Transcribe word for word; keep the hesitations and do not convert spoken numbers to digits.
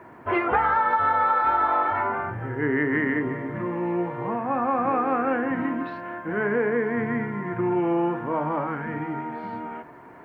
to run. Edelweiss, Edelweiss.